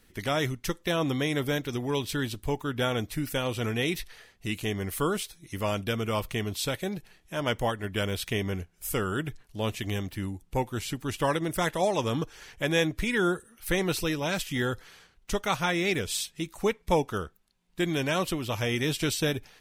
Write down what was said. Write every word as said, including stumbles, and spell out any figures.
The guy who took down the main event of the World Series of Poker down in two thousand eight, he came in first, Ivan Demidov came in second, and my partner Dennis came in third, launching him to poker superstardom. In fact, all of them. And then Peter, famously last year, took a hiatus. He quit poker. Didn't announce it was a hiatus, just said,